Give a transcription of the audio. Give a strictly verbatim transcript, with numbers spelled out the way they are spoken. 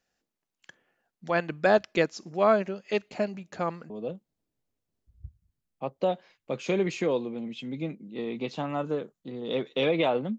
When the bed gets wider, it can become... O da. Hatta bak şöyle bir şey oldu benim için. Bir gün e, geçenlerde e, ev, eve geldim.